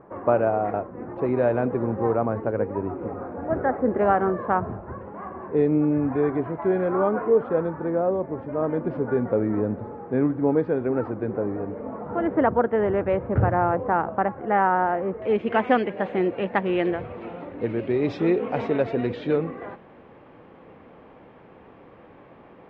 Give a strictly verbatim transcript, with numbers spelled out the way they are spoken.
para seguir adelante con un programa de esta característica. ¿Cuántas se entregaron ya? En, desde que yo estoy en el banco se han entregado aproximadamente setenta viviendas. En el último mes se han entregado unas setenta viviendas. ¿Cuál es el aporte del B P S para, esta, para la edificación de estas, estas viviendas? El B P S hace la selección